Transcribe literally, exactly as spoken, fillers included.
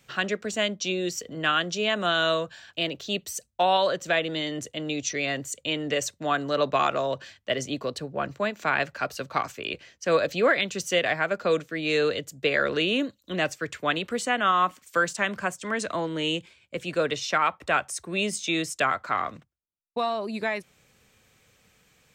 one hundred percent juice, non-G M O, and it keeps all its vitamins and nutrients in this one little bottle that is equal to one point five cups of coffee. So if you are interested, I have a code for you. It's Barely, and that's for twenty percent off, first-time customers only, if you go to shop dot squeeze juice dot com. Well, you guys,